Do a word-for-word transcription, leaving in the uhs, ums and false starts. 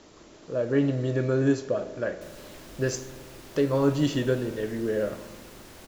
like very minimalist but like there's technology hidden in everywhere ah